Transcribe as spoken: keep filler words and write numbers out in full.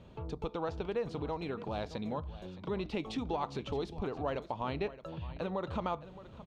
to put the rest of it in, so we don't need our glass anymore. We're going to take two blocks of choice, put it right up behind it, and then we're going to come out